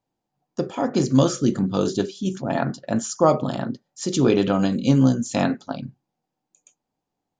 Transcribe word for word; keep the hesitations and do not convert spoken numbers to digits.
The park is mostly composed of heathland and scrubland situated on an inland sandplain.